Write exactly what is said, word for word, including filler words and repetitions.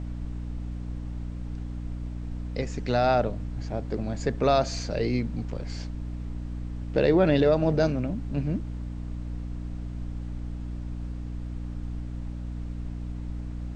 Ese, claro, exacto, como ese plus ahí, pues. Pero ahí bueno, ahí le vamos dando, ¿no? Ujú.